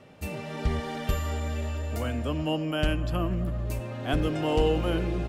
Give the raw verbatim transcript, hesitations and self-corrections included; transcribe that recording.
When the momentum and the moment